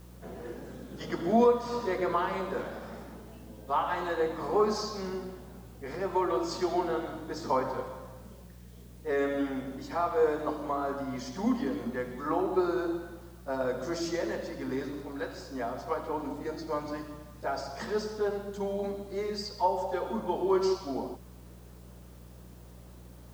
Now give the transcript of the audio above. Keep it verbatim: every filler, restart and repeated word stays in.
Die Geburt der Gemeinde war eine der größten Revolutionen bis heute. Ähm, ich habe nochmal die Studien der Global äh, Christianity gelesen vom letzten Jahr, zweitausendvierundzwanzig. Das Christentum ist auf der Überholspur.